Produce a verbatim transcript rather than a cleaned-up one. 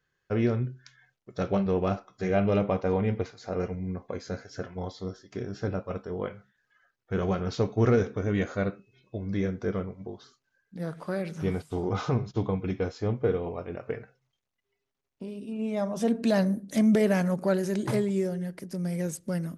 avión, ya cuando vas llegando a la Patagonia empiezas a ver unos paisajes hermosos, así que esa es la parte buena. Pero bueno, eso ocurre después de viajar un día entero en un bus. De acuerdo. Tiene su, su complicación, pero vale la pena. Y, y digamos el plan en verano, ¿cuál es el, el idóneo que tú me digas? Bueno,